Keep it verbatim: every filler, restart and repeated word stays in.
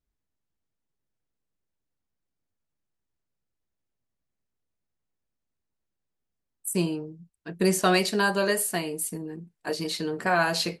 Sim, principalmente na adolescência, né? A gente nunca acha.